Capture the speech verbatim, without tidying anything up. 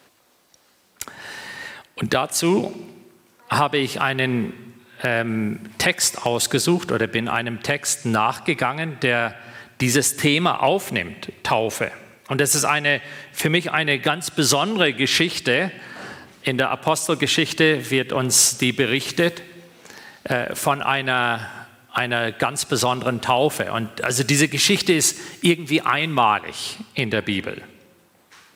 Und dazu habe ich einen ähm, Text ausgesucht oder bin einem Text nachgegangen, der dieses Thema aufnimmt, Taufe. Und das ist eine, für mich eine ganz besondere Geschichte. In der Apostelgeschichte wird uns die berichtet äh, von einer, einer ganz besonderen Taufe. Und also diese Geschichte ist irgendwie einmalig in der Bibel.